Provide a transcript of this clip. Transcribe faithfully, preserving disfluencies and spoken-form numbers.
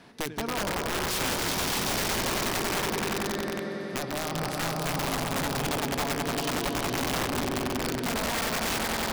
che però